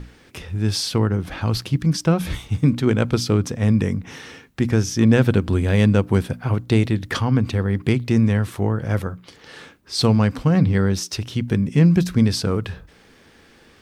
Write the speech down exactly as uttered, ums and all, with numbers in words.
this sort of housekeeping stuff into an episode's ending, because inevitably I end up with outdated commentary baked in there forever. So my plan here is to keep an in-between episode